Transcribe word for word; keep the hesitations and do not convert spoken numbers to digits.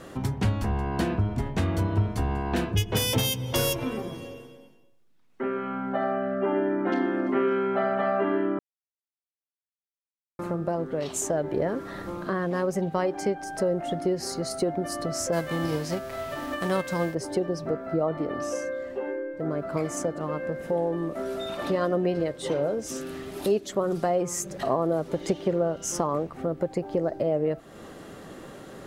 From Belgrade, Serbia, and I was invited to introduce your students to Serbian music, and not only the students but the audience. In my concert I perform piano miniatures, each one based on a particular song from a particular area.